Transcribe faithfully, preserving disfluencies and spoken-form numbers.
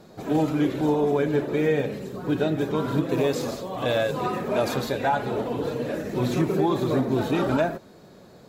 Público, o M P, cuidando de todos os interesses é, da sociedade, os, os difusos, inclusive, né?